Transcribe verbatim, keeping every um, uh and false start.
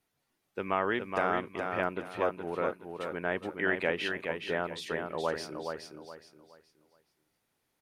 The Marib Dam impounded floodwater to enable irrigation of downstream oases.